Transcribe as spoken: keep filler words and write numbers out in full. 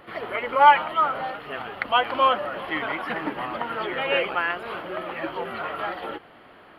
Ready, Black? Mike, come on. Dude, they turned it on. Dude, man.